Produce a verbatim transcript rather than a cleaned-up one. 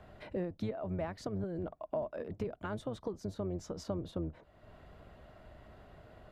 øh, giver opmærksomheden, og øh, det er grænseoverskridelsen som, som, som